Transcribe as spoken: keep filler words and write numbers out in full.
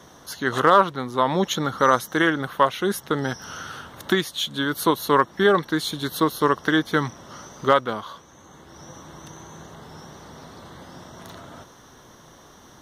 граждан, замученных и расстрелянных фашистами в тысяча девятьсот сорок первом — тысяча девятьсот сорок третьем годах.